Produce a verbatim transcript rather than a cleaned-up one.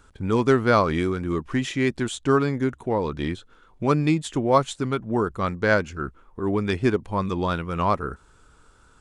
To know their value and to appreciate their sterling good qualities, one needs to watch them at work on badger or when they hit upon the line of an otter.